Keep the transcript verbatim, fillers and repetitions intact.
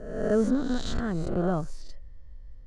There was not much time to be lost.